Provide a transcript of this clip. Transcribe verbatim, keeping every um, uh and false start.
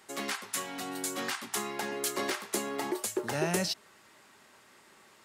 และ